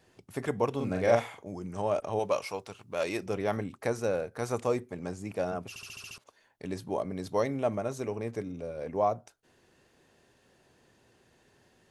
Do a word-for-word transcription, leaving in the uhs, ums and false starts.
فكرة برضه النجاح وإن هو هو بقى شاطر بقى يقدر يعمل كذا كذا تايب من المزيكا. أنا بش... الأسبوع من أسبوعين لما نزل أغنية ال- الوعد،